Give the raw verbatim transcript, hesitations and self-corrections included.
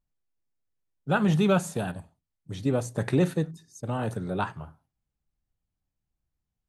لا مش دي بس يعني، مش دي بس تكلفة صناعة اللحمة.